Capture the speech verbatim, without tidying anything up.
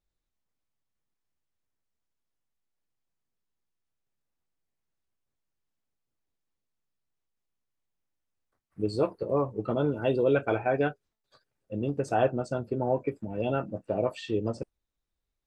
بالظبط اه. وكمان عايز اقول لك على حاجه، ان انت ساعات مثلا في مواقف معينه ما بتعرفش مثلا